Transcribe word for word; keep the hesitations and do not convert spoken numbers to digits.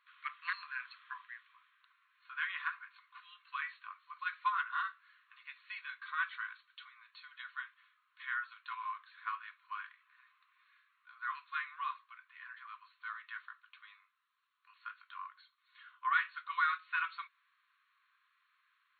but none of that is appropriate for them. So there you have it, some cool play stuff. Looks like fun, huh? And you can see the contrast between the two different pairs of dogs and how they play. They're all playing rough, but the energy level is very different between both sets of dogs. All right, so go out, set up some